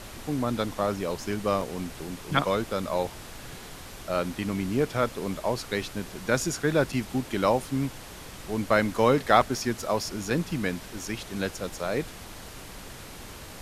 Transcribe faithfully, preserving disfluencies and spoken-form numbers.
man dann quasi auf Silber und, und, und Ja. Gold dann auch ähm, denominiert hat und ausgerechnet. Das ist relativ gut gelaufen. Und beim Gold gab es jetzt aus Sentiment-Sicht in letzter Zeit